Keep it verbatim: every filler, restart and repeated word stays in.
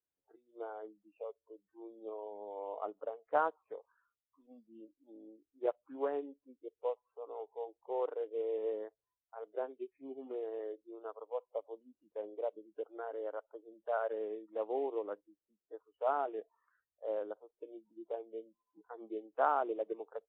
prima il diciotto giugno al Brancaccio, quindi mh, gli affluenti che possono concorrere al grande fiume di una proposta politica in grado di tornare a rappresentare il lavoro, la giustizia sociale, eh, la sostenibilità ambientale, la democrazia